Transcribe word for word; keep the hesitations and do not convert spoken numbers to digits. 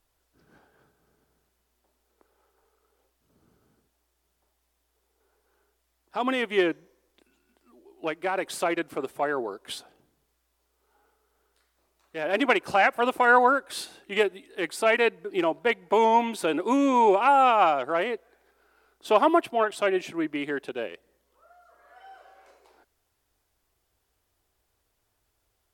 How many of you like got excited for the fireworks? Yeah, anybody clap for the fireworks? You get excited, you know, big booms and ooh, ah, right? So how much more excited should we be here today?